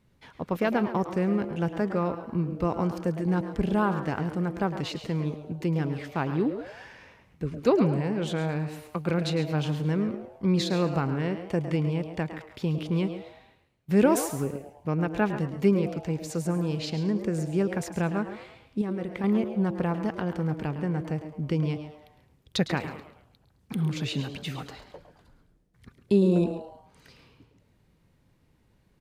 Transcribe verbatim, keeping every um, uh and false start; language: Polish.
Opowiadam o tym dlatego, bo on wtedy naprawdę, ale to naprawdę się tymi dyniami chwalił. Był dumny, że w ogrodzie warzywnym Michel Obamy te dynie tak pięknie wyrosły, bo naprawdę dynie tutaj w sezonie jesiennym to jest wielka sprawa i Amerykanie naprawdę, ale to naprawdę na te dynie czekają. Muszę się napić wody. I